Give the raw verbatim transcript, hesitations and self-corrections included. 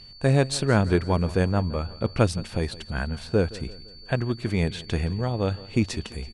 They had surrounded one of their number, a pleasant-faced man of thirty, and were giving it to him rather heatedly.